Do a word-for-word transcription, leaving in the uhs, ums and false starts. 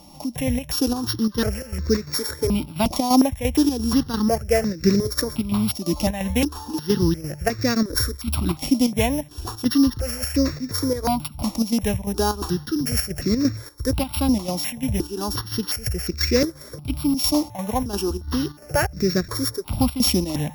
Écoutez l'excellente interview du collectif Vacarme qui a été réalisée par Morgane de l'émission féministe de Canal B, Les Héroïnes. Vacarme, sous-titre Le Cri des Hyènes, c'est une exposition itinérante composée d'œuvres d'art de toutes disciplines, de personnes ayant subi des violences sexistes et sexuelles et qui ne sont en grande majorité pas des artistes professionnels.